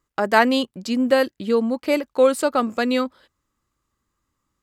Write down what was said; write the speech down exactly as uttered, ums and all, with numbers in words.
अदानी, जिंदल ह्यो मुखेल कोळसो कंपन्यो